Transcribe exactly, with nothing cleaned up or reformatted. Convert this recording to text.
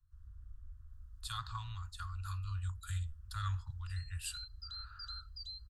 加汤嘛，加完汤之后就可以再让火锅进去吃。